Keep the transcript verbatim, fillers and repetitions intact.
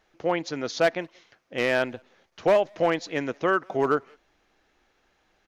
points in the second and twelve points in the third quarter.